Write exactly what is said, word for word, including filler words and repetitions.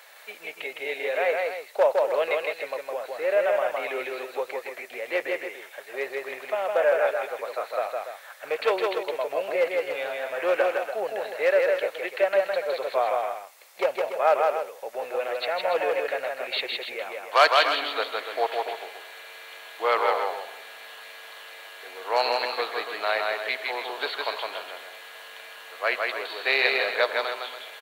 Ni kegeli rais kwa koloni kusema kuwa sera na maadili walizokuwa wakizipigia debe haziwezi kulifaa bara la Afrika kwa sasa. Ametoa wito kwa mabunge ya Jumuiya ya Madola kuunda sera za Kiafrika na zitakazofaa, jambo ambalo wabunge wanachama walionekana kulishabikia. Virtues that they fought for were wrong. They were wrong because they denied the peoples of this continent the right to a say in their government,